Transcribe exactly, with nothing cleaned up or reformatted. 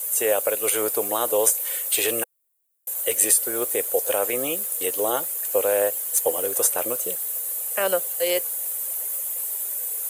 a predĺžujú tú mladosť. Čiže existujú tie potraviny, jedlá, ktoré spomaľujú to starnutie? Áno, je